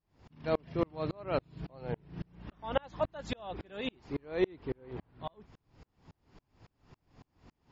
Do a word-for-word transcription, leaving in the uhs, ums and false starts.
در شور بازار است خانه. خانه از خودت یا کرایی است؟ کرایی کرایی.